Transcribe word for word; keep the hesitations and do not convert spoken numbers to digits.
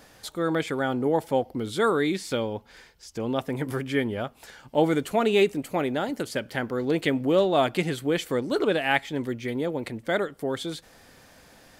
skirmish around Norfolk, Missouri, so still nothing in Virginia. Over the twenty-eighth and twenty-ninth of September, Lincoln will uh, get his wish for a little bit of action in Virginia when Confederate forces